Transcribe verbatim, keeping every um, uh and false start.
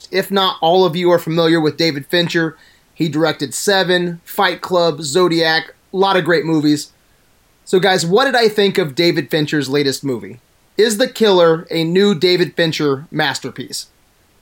If not, all of you are familiar with David Fincher. He directed Seven, Fight Club, Zodiac, a lot of great movies. So guys, what did I think of David Fincher's latest movie? Is The Killer a new David Fincher masterpiece?